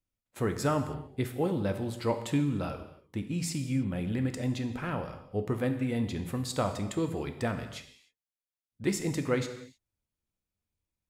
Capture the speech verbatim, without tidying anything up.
For example, if oil levels drop too low, the E C U may limit engine power or prevent the engine from starting to avoid damage. This integration